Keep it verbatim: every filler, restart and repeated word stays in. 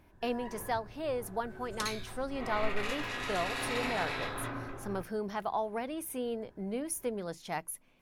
aiming to sell his one point nine trillion dollars relief bill to Americans, some of whom have already seen new stimulus checks